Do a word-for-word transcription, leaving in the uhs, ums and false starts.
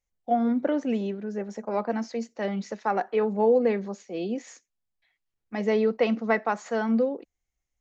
compra os livros, aí você coloca na sua estante, você fala: "Eu vou ler vocês", mas aí o tempo vai passando